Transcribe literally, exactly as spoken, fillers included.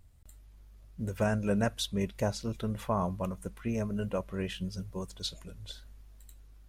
The Van Lenneps made Castleton Farm one of the pre-eminent operations in both disciplines.